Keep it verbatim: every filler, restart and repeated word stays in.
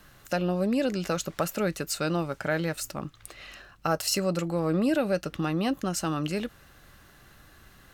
остального мира для того, чтобы построить это свое новое королевство. А от всего другого мира в этот момент на самом деле